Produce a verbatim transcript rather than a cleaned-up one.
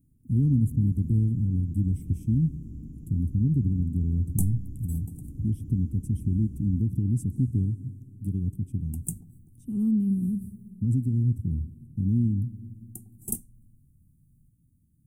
היום אנחנו נדבר על הגיל השלישי, כי אנחנו לא מדברים על גריאטריה, יש קונוטציה שלילית עם דוקטור ליסה קופר, גריאטרית שלנו. שלום, נעים מאוד. מה זה גריאטריה? אני...